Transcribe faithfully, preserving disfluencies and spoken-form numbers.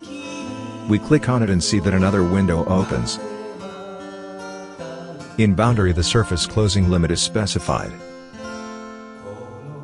We click on it and see that another window opens. In boundary, the surface closing limit is specified.